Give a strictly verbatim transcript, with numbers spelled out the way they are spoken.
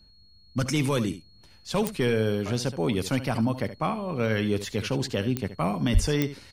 Va te les voler. Sauf que, je sais pas, y a-tu un karma quelque part? Y a-tu quelque chose qui arrive quelque part? Mais tu sais,